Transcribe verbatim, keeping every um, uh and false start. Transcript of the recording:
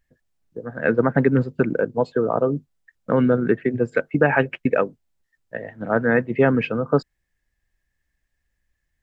زي ما احنا زي ما احنا جبنا صوت المصري والعربي، احنا قلنا الفيلم ده في بقى حاجات كتير قوي. يعني احنا لو قعدنا نعد فيها مش هنخلص.